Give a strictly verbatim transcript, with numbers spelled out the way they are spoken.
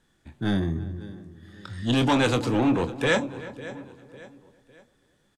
네. 일본에서 들어온 롯데,